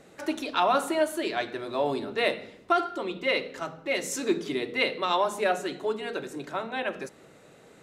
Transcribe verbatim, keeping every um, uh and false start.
的合わせやすいアイテムが多いので、パッと見て買ってすぐ着れて、まあ、合わせやすい、コーディネートは別に考えなくて